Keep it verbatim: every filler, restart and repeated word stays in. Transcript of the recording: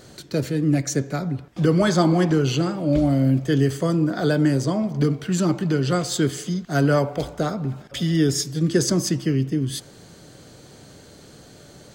tout à fait inacceptable. De moins en moins de gens ont un téléphone à la maison. De plus en plus de gens se fient à leur portable. Puis c'est une question de sécurité aussi.